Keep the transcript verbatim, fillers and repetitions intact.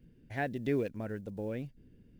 "I had to do it," muttered the boy.